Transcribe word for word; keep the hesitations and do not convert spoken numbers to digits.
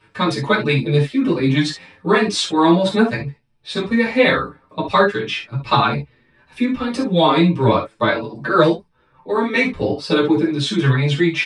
Consequently, in the feudal ages, rents were almost nothing. Simply a hare, a partridge, a pie, a few pints of wine brought by a little girl, or a maypole set up within the suzerain's reach.